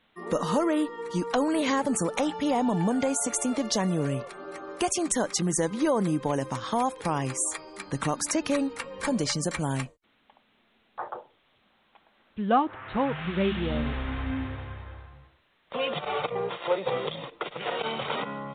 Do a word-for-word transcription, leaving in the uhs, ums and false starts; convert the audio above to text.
But hurry, you only have until eight p m on Monday sixteenth of January. Get in touch and reserve your new boiler for half price. The clock's ticking, conditions apply. Blog Talk Radio.